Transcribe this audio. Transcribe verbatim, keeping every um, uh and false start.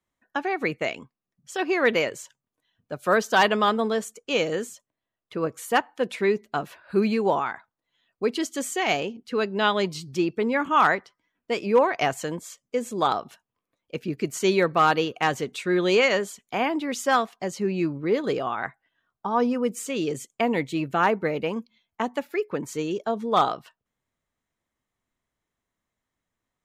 of everything. So here it is. The first item on the list is to accept the truth of who you are, which is to say, to acknowledge deep in your heart that your essence is love. If you could see your body as it truly is and yourself as who you really are, all you would see is energy vibrating at the frequency of love.